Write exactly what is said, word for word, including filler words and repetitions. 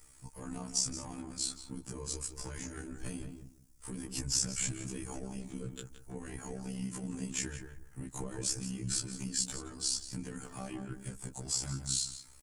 are not synonymous with those of pleasure and pain, for the conception of a wholly good or a wholly evil nature requires the use of these terms in their higher ethical sense.